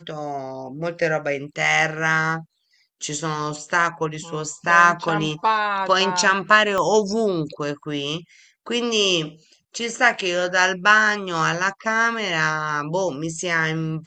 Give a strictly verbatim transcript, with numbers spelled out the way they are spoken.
molto, molte roba in terra, ci sono ostacoli su Mm, sei ostacoli, puoi inciampata. inciampare ovunque qui, quindi ci sta che io dal bagno alla camera, boh, mi sia